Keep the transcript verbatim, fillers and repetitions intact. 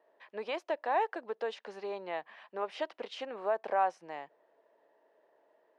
Но есть такая как бы точка зрения, но вообще-то причины бывают разные.